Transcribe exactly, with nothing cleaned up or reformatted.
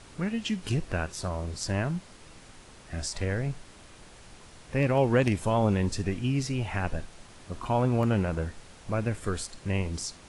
"Where did you get that song, Sam?" asked Terry. They had already fallen into the easy habit of calling one another by their first names.